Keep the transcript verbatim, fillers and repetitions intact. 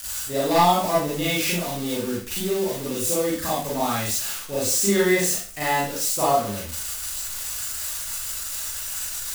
The alarm of the nation on the repeal of the Missouri Compromise was serious and startling.